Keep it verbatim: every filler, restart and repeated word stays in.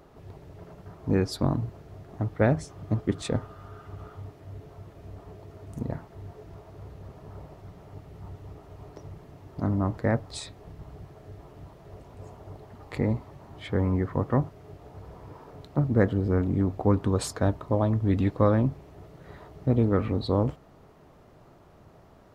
this one, and press and picture. Yeah, and now catch. Okay, showing you photo. Not bad result. You call to a Skype calling, video calling, very good result.